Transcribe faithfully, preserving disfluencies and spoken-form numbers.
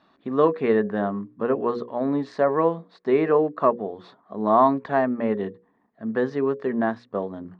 He located them, but it was only several staid old couples, a long time mated, and busy with their nest building.